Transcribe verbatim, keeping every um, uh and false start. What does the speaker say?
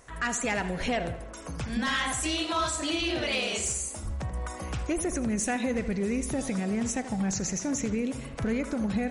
hacia la mujer. ¡Nacimos libres! Este es un mensaje de periodistas en alianza con Asociación Civil, Proyecto Mujer